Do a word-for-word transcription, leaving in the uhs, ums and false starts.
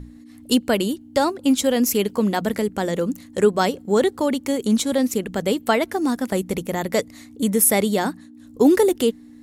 இப்படி term insurance எடுக்கும் நபர்கள் பலரும் ரூபாய் ஒரு கோடிக்கு இன்சூரன்ஸ் எடுப்பதை வழக்கமாக வைத்திருக்கிறார்கள். இது சரியா? உங்களுக்கு